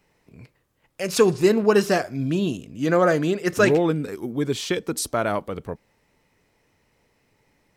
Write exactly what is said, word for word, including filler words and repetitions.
And so then what does that mean? You know what I mean? It's like rolling with the shit that's spat out by the pro.